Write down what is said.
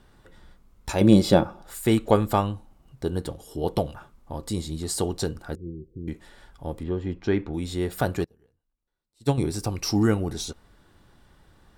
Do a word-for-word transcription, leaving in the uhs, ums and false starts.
台面下非官方的那种活动啊，哦，进行一些搜证，还是去哦，比如说去追捕一些犯罪的人。其中有一次他们出任务的时候，